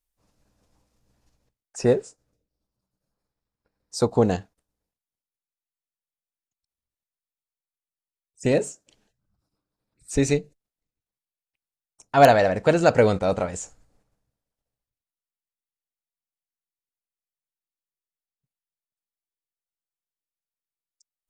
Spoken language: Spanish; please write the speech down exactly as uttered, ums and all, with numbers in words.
¿Sí es? Sukuna. ¿Sí es? Sí, sí. A ver, a ver, a ver, ¿cuál es la pregunta otra vez?